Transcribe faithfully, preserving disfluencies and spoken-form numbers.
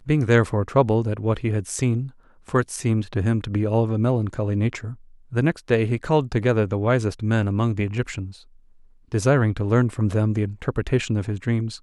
Being therefore troubled at what he had seen, for it seemed to him to be all of a melancholy nature, the next day he called together the wisest men among the Egyptians, desiring to learn from them the interpretation of his dreams.